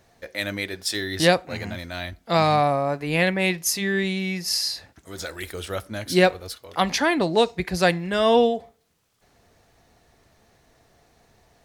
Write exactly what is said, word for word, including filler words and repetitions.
animated series. Yep. Like in ninety-nine. Uh, the animated series. Or was that Rico's Roughnecks? Yep. Is that what that's called? I'm trying to look because I know.